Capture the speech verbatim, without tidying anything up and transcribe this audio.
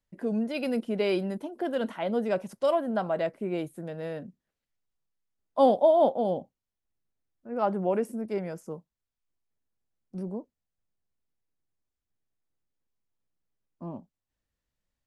그 움직이는 길에 있는 탱크들은 다 에너지가 계속 떨어진단 말이야. 그게 있으면은. 어, 어, 어, 어. 이거 아주 머리 쓰는 게임이었어. 누구? 어.